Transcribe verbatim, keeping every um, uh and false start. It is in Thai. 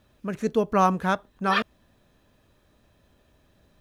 มันคือตัวปลอมครับน้อง